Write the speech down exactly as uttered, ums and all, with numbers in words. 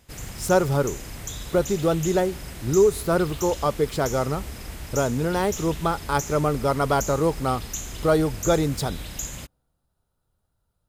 सर्भहरू प्रतिद्वन्द्वीलाई लो सर्भको अपेक्षा गर्न र निर्णायक रूपमा आक्रमण गर्नबाट रोक्न प्रयोग गरिन्छन्।